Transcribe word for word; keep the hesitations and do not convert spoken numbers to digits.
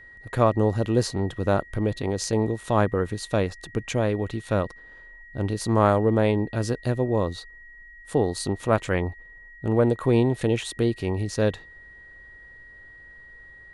The cardinal had listened without permitting a single fibre of his face to betray what he felt, and his smile remained as it ever was, false and flattering, and when the queen finished speaking, he said,